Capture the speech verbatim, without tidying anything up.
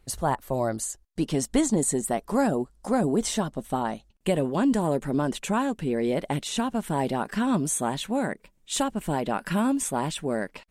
platforms. Because businesses that grow, grow with Shopify. Get a one dollar per month trial period at shopify.com slash work. Shopify.com slash work.